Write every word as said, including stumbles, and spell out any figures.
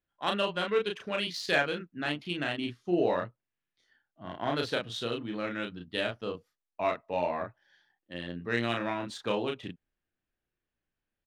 On November the twenty-seventh, nineteen ninety-four, uh, on this episode, we learn of the death of Art Barr and bring on Ron Skoler to